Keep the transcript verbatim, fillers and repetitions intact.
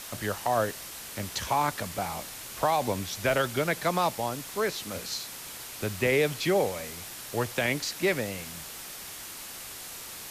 of your heart and talk about problems that are going to come up on Christmas, the day of joy or Thanksgiving.